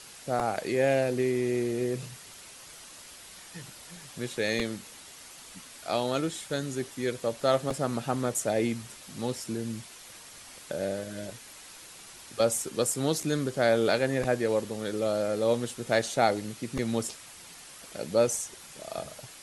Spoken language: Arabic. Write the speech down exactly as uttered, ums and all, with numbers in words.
فيا ليل. مش يعني او ملوش فانز كتير. طب تعرف مثلا محمد سعيد؟ مسلم. آه بس بس مسلم بتاع الاغاني الهاديه برضه، اللي اللي هو مش بتاع الشعبي، ان في اتنين مسلم بس.